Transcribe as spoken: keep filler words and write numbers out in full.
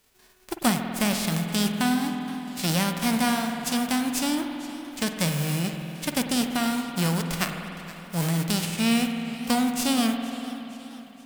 不管在什么地方，只要看到金刚经，就等于这个地方有塔，我们必须恭敬